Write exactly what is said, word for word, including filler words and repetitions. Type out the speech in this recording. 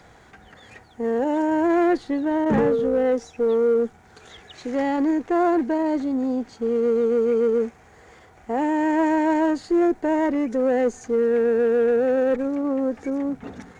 Ashvajueso, Shvanatar Bajaniche, Ashparidueso, Rutu.